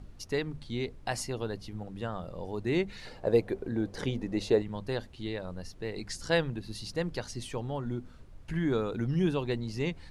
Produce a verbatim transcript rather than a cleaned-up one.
système qui est assez relativement bien rodé, avec le tri des déchets alimentaires qui est un aspect extrême de ce système, car c'est sûrement le, plus, euh, le mieux organisé